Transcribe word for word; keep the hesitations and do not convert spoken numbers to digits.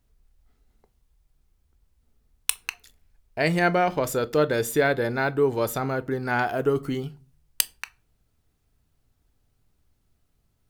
Ehiã be xɔsetɔ ɖe sia ɖe naɖo vɔsamlekpui na eɖokui.